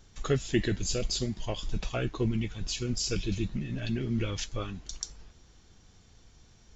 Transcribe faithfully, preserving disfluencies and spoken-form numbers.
köpfige Besatzung brachte drei Kommunikationssatelliten in eine Umlaufbahn.